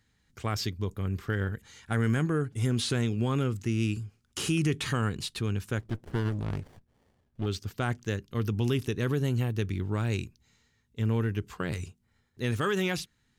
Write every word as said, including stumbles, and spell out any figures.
classic book on prayer. I remember him saying one of the key deterrents to an effective prayer life was the fact that, or the belief that everything had to be right in order to pray. And if everything has